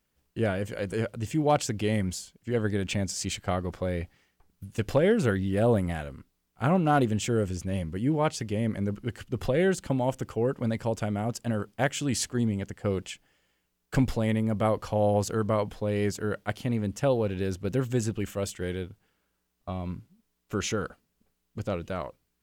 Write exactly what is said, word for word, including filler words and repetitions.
Yeah, if if you watch the games, if you ever get a chance to see Chicago play, the players are yelling at him. I'm not even sure of his name, but you watch the game, and the, the the players come off the court when they call timeouts and are actually screaming at the coach, complaining about calls or about plays, or I can't even tell what it is, but they're visibly frustrated, um, for sure, without a doubt.